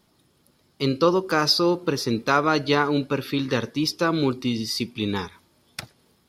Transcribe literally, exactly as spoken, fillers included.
En todo caso presentaba ya un perfil de artista multidisciplinar.